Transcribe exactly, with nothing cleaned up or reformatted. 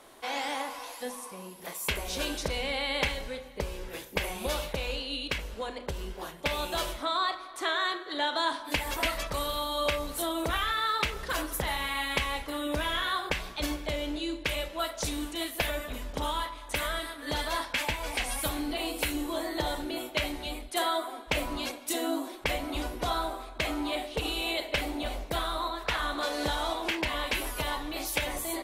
The state, the state changed everything. No more eight one eight one for the part-time lover. What goes around comes back around, and then you get what you deserve. You part-time lover. Some days you will love me, then you don't, then you do, then you won't, then you're here, then you're gone. I'm alone now. You got me stressing.